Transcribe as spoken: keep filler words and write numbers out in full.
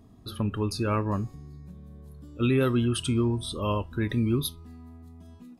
From Tulsi R one. Earlier we used to use uh, creating views.